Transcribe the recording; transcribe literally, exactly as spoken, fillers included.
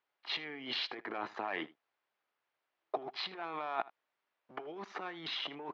注意してください。こちらは防災下